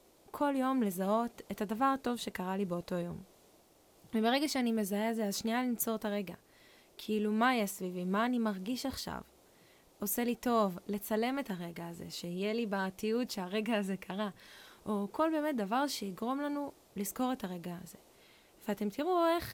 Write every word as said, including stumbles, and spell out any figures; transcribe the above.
כל יום לזהות את הדבר הטוב שקרה לי באותו יום. וברגע שאני מזהה זה, אז שנייה לנצור את הרגע. כאילו, מה יש סביבי? מה אני מרגיש עכשיו? עושה לי טוב לצלם את הרגע הזה, שיהיה לי בתיעוד שהרגע הזה קרה. או כל באמת דבר שיגרום לנו לזכור את הרגע הזה. ואתם תראו איך